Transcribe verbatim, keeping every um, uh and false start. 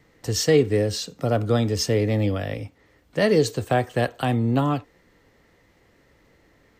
to say this, but I'm going to say it anyway. That is the fact that I'm not